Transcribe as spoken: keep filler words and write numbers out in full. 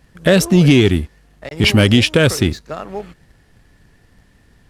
Ezt ígéri, és meg is teszi.